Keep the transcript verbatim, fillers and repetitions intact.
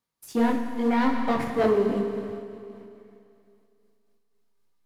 Land of the Living.